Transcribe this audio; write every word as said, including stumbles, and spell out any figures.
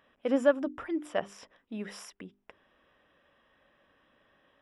It is of the princess you speak.